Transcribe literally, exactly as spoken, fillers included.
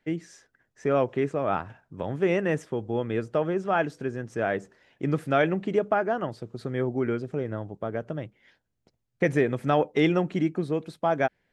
Case, sei lá o que, sei lá, ah, vamos ver, né? Se for boa mesmo, talvez valha os trezentos reais. E no final ele não queria pagar, não, só que eu sou meio orgulhoso, eu falei, não, vou pagar também. Quer dizer, no final ele não queria que os outros pagassem.